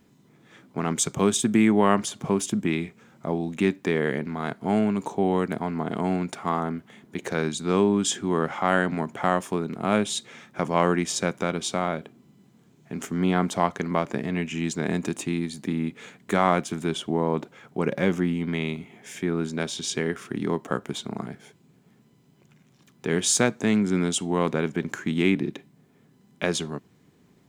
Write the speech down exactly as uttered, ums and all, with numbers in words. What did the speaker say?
When I'm supposed to be where I'm supposed to be, I will get there in my own accord, on my own time, because those who are higher and more powerful than us have already set that aside. And for me, I'm talking about the energies, the entities, the gods of this world, whatever you may feel is necessary for your purpose in life. There are set things in this world that have been created as a